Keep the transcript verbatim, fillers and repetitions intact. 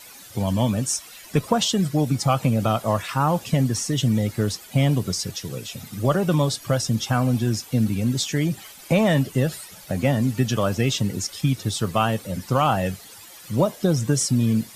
couple of moments. The questions we'll be talking about are how can decision makers handle the situation? What are the most pressing challenges in the industry? And if, again, digitalization is key to survive and thrive, what does this mean